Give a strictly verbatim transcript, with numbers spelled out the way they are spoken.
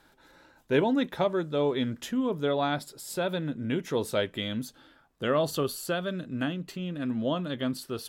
They've only covered, though, in two of their last seven neutral site games. They're also seven, nineteen, and one against the